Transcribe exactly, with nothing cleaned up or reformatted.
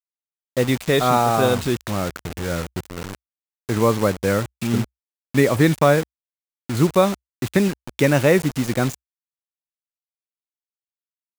Education ah, ist ja natürlich... Okay, yeah, it was right there. Mhm. Nee, auf jeden Fall super. Ich finde generell, wie diese ganzen